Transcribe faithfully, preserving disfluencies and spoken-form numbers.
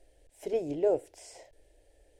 frilufts